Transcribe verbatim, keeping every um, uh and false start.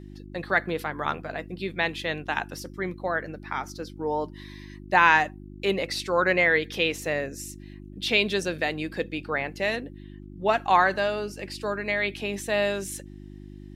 and correct me if I'm wrong, but I think you've mentioned that the Supreme Court in the past has ruled that in extraordinary cases, changes of venue could be granted. What are those extraordinary cases?